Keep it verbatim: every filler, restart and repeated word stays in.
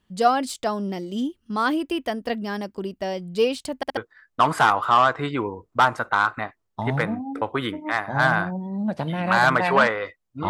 ಜಾರ್ಜ್ ಟೌನ್‌ನಲ್ಲಿ ಮಾಹಿತಿ ತಂತ್ರಜ್ಞಾನ ಕುರಿತ ಜ್ಯೇಷ್ಠ น้องสาวเขาอะที่อยู่บ้านสตาร์กเนี่ย อ๋อที่เป็นตัวผู้หญิงอ่ะ อ๋อ อ่า จำ ผู้ห ได้ ญิง แล้ว มา จำ มา ได้ ช่ แล้ว วย อื